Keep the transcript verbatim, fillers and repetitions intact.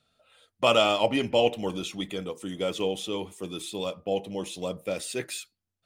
But uh, I'll be in Baltimore this weekend for you guys also for the Celeb, Baltimore Celeb Fest six.